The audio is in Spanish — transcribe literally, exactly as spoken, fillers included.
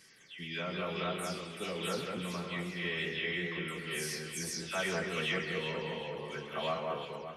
actividad laboral, laboral, no más bien que llegue con lo que es necesario del proyecto o del trabajo.